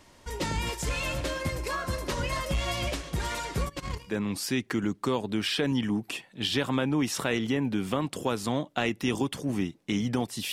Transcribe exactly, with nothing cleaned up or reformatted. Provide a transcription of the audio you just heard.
D'annoncer que le corps de Shani Louk, germano-israélienne de vingt-trois ans, a été retrouvé et identifié.